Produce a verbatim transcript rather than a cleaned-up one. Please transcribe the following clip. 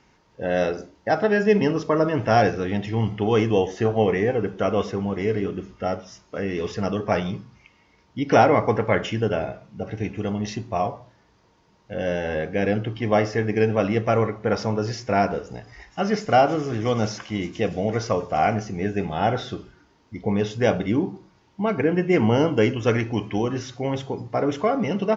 é, é através de emendas parlamentares. A gente juntou aí do Alceu Moreira, o deputado Alceu Moreira e o, deputado, e o senador Paim. E, claro, a contrapartida da, da Prefeitura Municipal, é, garanto que vai ser de grande valia para a recuperação das estradas, né? As estradas, Jonas, que, que é bom ressaltar, nesse mês de março e começo de abril, uma grande demanda aí dos agricultores com, para o escoamento da